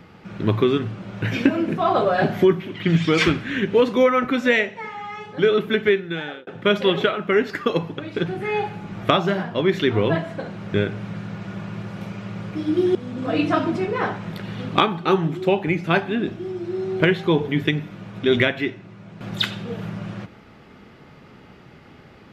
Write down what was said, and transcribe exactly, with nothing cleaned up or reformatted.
My cousin. One follower? One fucking person. What's going on, cousin? Little flipping uh, personal chat on Periscope. Which cousin? Fazza, obviously, bro. Yeah. What are you talking to him now? I'm I'm talking, he's typing, isn't it? Periscope, new thing, little gadget.